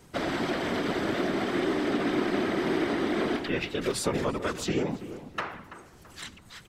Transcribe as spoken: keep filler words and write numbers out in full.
Ještě do sliva do Petřín.